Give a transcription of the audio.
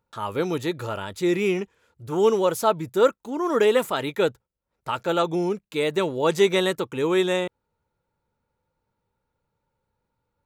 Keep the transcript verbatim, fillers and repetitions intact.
हांवें म्हजें घराचें रीण दोन वर्सां भितर करून उडयलें फारीकत, ताका लागून केदें वजें गेलें तकलेवयलें.